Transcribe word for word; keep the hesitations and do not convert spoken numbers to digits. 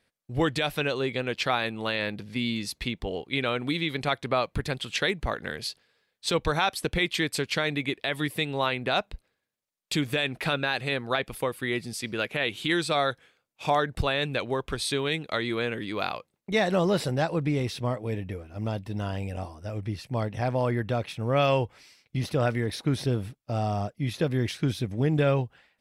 we're definitely going to try and land these people, you know, and we've even talked about potential trade partners. So perhaps the Patriots are trying to get everything lined up to then come at him right before free agency, be like, hey, here's our hard plan that we're pursuing. Are you in or are you out? Yeah, no, listen, that would be a smart way to do it. I'm not denying it all. That would be smart. Have all your ducks in a row. You still have your exclusive, uh, you still have your exclusive window